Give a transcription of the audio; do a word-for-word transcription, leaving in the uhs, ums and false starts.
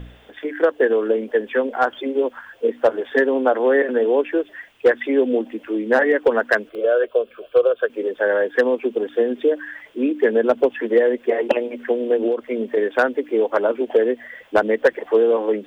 cifra, pero la intención ha sido establecer una rueda de negocios que ha sido multitudinaria con la cantidad de constructoras a quienes agradecemos su presencia y tener la posibilidad de que hayan hecho un networking interesante que ojalá supere la meta que fue de los